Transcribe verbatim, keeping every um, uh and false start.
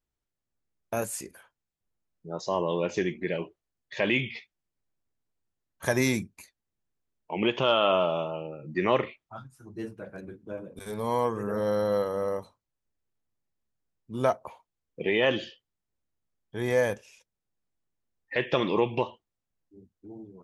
اسيا. يا صعبة أوي، آسيا دي كبيرة أوي. خليج. خليج. عملتها دينار. دينار آه... لا. ريال. ريال. حتة من أوروبا.